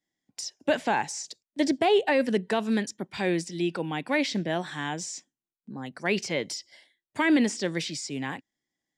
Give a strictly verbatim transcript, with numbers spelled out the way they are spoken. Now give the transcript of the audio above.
But first, the debate over the government's proposed legal migration bill has migrated. Prime Minister Rishi Sunak